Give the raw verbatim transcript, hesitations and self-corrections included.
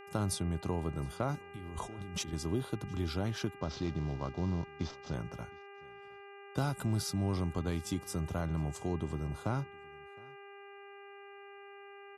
станцию метро ВДНХ и выходим через выход, ближайший к последнему вагону из центра. Так мы сможем подойти к центральному входу ВДНХ